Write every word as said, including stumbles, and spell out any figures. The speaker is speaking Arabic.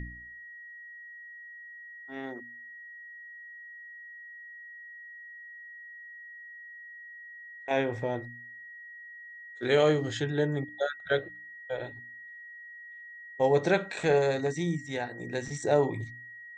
إمم. أيوه فعلًا. الAI وmachine learning ده track هو track لذيذ يعني، لذيذ أوي.